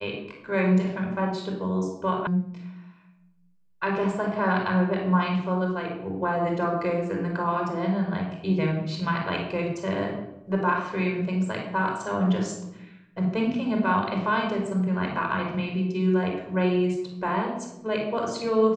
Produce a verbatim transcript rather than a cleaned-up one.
like growing different vegetables, but um, I guess like I, I'm a bit mindful of like where the dog goes in the garden and like, you know, she might like go to the bathroom and things like that. So I'm just I'm thinking about if I did something like that, I'd maybe do like raised beds. Like, what's your